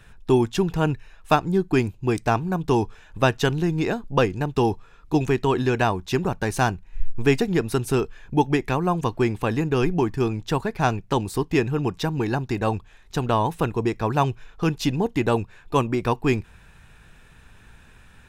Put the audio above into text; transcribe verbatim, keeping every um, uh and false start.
tù chung thân, Phạm Như Quỳnh mười tám năm tù và Trần Lê Nghĩa bảy năm tù, cùng về tội lừa đảo chiếm đoạt tài sản. Về trách nhiệm dân sự, buộc bị cáo Long và Quỳnh phải liên đới bồi thường cho khách hàng tổng số tiền hơn một trăm mười lăm tỷ đồng, trong đó phần của bị cáo Long hơn chín mươi mốt tỷ đồng, còn bị cáo Quỳnh